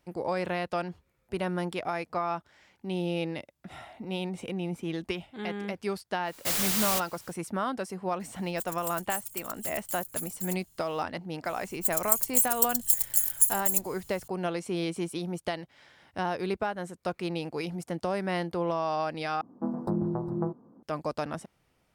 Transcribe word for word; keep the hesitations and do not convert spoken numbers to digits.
niin kuin oireeton pidemmänkin aikaa, niin, niin, niin silti. Mm. Että et just tämä, että et nyt me ollaan, koska siis mä oon tosi huolissani jo tavallaan tästä tilanteesta, että missä me nyt ollaan, että minkälaisia seurauksia tällä on. Ää, niin kuin yhteiskunnallisia, siis ihmisten, ää, ylipäätänsä toki niin kuin ihmisten toimeentuloon ja on kotona